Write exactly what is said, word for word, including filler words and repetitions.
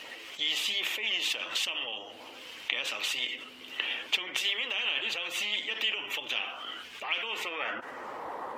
意思非常深奧嘅一首詩。從字面睇嚟，呢首詩一啲都唔複雜，大多數人